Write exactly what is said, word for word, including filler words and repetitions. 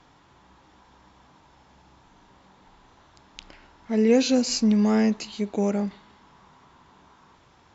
олежа снимает егора